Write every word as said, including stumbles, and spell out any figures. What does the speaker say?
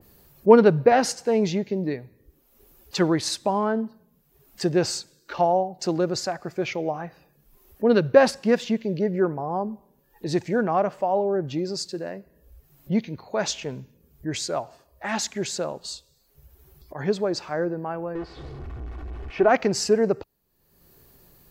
One of the best things you can do to respond to this call to live a sacrificial life, one of the best gifts you can give your mom is if you're not a follower of Jesus today, you can question yourself. Ask yourselves, are His ways higher than my ways? Should I consider the